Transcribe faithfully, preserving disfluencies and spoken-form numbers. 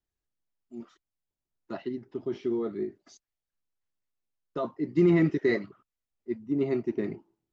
مستحيل تخش جوه الريت. طب اديني هنت تاني، اديني هنت تاني.